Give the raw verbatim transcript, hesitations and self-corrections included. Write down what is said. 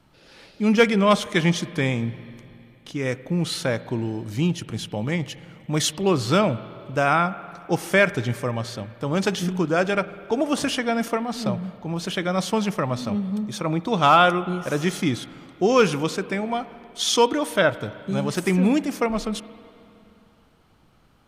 E um diagnóstico que a gente tem, que é com o século vinte principalmente, uma explosão da oferta de informação. Então, antes a dificuldade era como você chegar na informação, uhum. como você chegar nas fontes de informação. Uhum. Isso era muito raro, Isso. era difícil. Hoje você tem uma sobre-oferta. Né? Você tem muita informação disponível.